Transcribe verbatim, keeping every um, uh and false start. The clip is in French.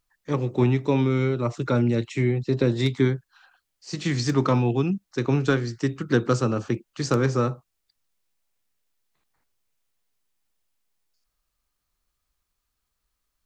est reconnu comme euh, l'Afrique en miniature. C'est-à-dire que si tu visites le Cameroun, c'est comme si tu as visité toutes les places en Afrique. Tu savais ça?